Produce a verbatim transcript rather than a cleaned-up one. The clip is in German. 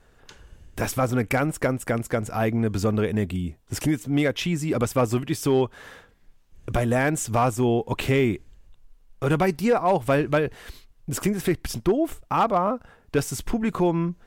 Das war so eine ganz, ganz, ganz, ganz eigene, besondere Energie. Das klingt jetzt mega cheesy, aber es war so wirklich so, bei Lance war so, okay, oder bei dir auch, weil, weil, das klingt jetzt vielleicht ein bisschen doof, aber dass das Publikum